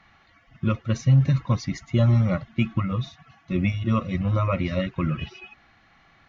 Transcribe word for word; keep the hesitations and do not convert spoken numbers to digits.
Los presentes consistían en artículos de vidrio en una variedad de colores.